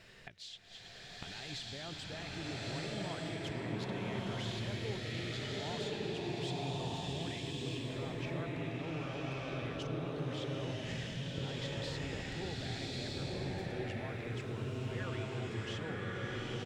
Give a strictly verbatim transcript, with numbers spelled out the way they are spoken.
That's a nice bounce back in the grain markets Wednesday after several days of losses. We've seen both corn and wheat drop sharply lower over the last week or so. Nice to see a pullback after both those markets were very oversold.